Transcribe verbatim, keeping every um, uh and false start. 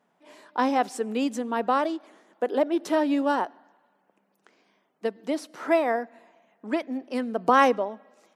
I have some needs in my body, but let me tell you what. The, this prayer written in the Bible